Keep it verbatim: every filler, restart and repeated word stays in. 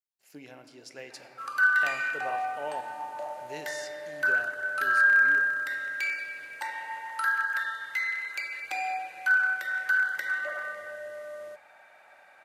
three hundred years later. And above all, this Ida is real.